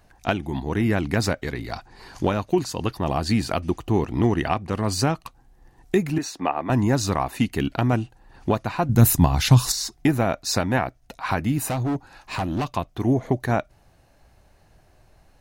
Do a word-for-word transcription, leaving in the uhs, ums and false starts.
الجمهورية الجزائرية. ويقول صديقنا العزيز الدكتور نوري عبد الرزاق: اجلس مع من يزرع فيك الأمل، وتحدث مع شخص إذا سمعت حديثه حلقت روحك